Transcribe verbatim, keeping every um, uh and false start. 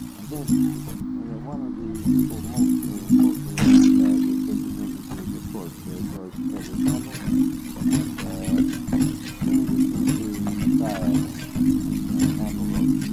This is uh, one of the people most uh, closely uh, with of course, uh, George Trevor Campbell. And uh, in addition to Sarah and Campbell.